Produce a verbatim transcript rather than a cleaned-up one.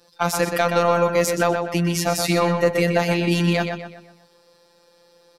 acercándonos a lo que es la optimización de tiendas en línea.